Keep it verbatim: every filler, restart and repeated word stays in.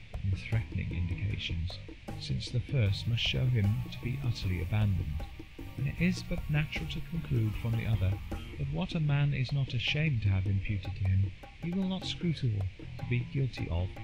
and threatening indications, since the first must show him to be utterly abandoned, and it is but natural to conclude from the other that what a man is not ashamed to have imputed to him, he will not scruple to be guilty of